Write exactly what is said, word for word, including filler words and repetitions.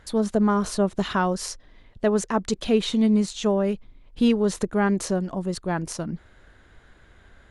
was the master of the house. There was abdication in his joy. He was the grandson of his grandson.